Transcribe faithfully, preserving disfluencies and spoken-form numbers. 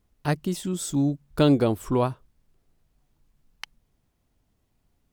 Aki susu kanggang fluah.